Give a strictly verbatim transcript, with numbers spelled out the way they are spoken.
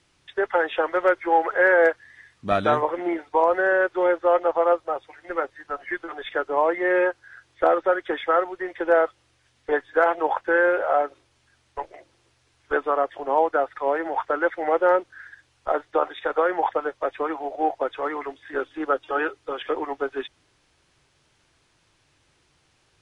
پنجشنبه و جمعه بله. در واقع میزبان دو هزار نفر از مسئولین وسیع دانشجوی دانشکده‌های سراسر کشور بودیم که در هجده نقطه از وزارتخونه‌ها و دستگاه‌های مختلف اومدن، از دانشکده‌های مختلف، بچه‌های حقوق، بچه‌های علوم سیاسی، بچه‌های دانشگاه علوم پزشکی